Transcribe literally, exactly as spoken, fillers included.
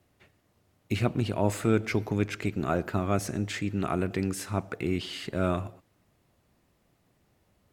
Ich habe mich auch für Djokovic gegen Alcaraz entschieden. Allerdings habe ich äh,